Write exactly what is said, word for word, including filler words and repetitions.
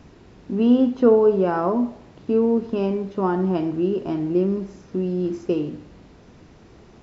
Wee Cho Yaw Kwek Hian Chuan Henry and Lim Swee Say